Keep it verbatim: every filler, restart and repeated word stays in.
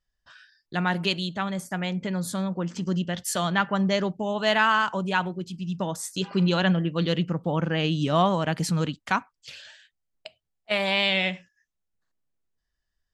La margherita, onestamente, non sono quel tipo di persona. Quando ero povera odiavo quei tipi di posti e quindi ora non li voglio riproporre io, ora che sono ricca. E